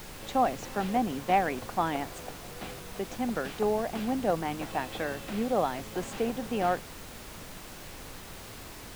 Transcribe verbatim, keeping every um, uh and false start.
choice for many varied clients. The timber, door, and window manufacturer utilized the state-of-the-art